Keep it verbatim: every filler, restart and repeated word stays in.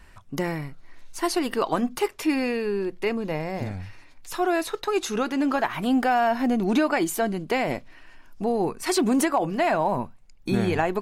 네. 사실 이게 언택트 때문에 네. 서로의 소통이 줄어드는 건 아닌가 하는 우려가 있었는데 뭐 사실 문제가 없네요. 이 네. 라이브